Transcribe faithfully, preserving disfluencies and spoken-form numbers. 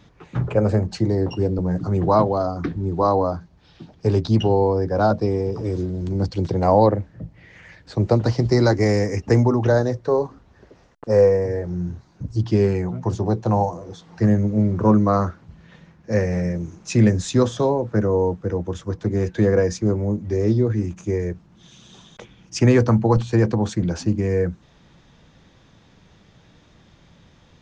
quedándose en Chile, cuidándome a mi guagua, mi guagua, el equipo de karate, el, nuestro entrenador. Son tanta gente la que está involucrada en esto eh, y que, por supuesto, no tienen un rol más eh, silencioso, pero, pero por supuesto que estoy agradecido de, muy, de ellos y que sin ellos tampoco esto sería esto posible. Así que